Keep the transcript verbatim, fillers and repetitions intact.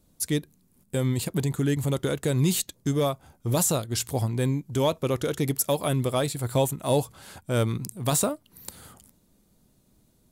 Es geht, ähm, ich habe mit den Kollegen von Doktor Oetker nicht über Wasser gesprochen, denn dort bei Doktor Oetker gibt es auch einen Bereich, die verkaufen auch ähm, Wasser.